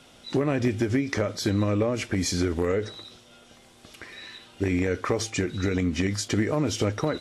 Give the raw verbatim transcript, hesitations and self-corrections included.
When I did the V-cuts in my large pieces of work, the uh, cross drilling jigs, to be honest, I quite